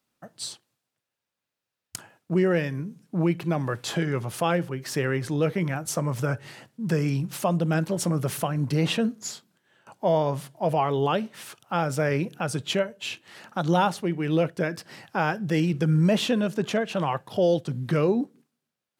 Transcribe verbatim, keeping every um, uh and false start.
We're in week number two of a five-week series looking at some of the, the fundamentals, some of the foundations of, of our life as a, as a church. And last week we looked at uh, the, the mission of the church and our call to go.